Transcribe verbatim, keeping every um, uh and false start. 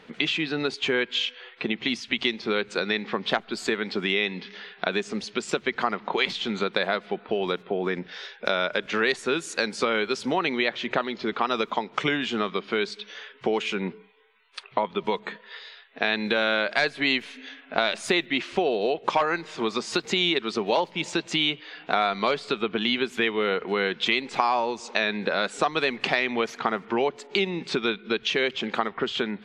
issues in this church. Can you please speak into it? And then from chapter seven to the end, uh, there's some specific kind of questions that they have for Paul that Paul then uh, addresses. And so this morning we're actually coming to the kind of the conclusion of the first portion of the book. And uh, as we've uh, said before, Corinth was a city. It was a wealthy city. Uh, most of the believers there were, were Gentiles, and uh, some of them came with kind of brought into the, the church and kind of Christian